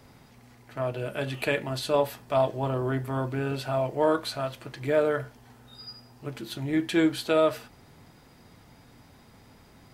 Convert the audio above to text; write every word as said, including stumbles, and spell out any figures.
Try to educate myself about what a reverb is, how it works, how it's put together. Looked at some YouTube stuff.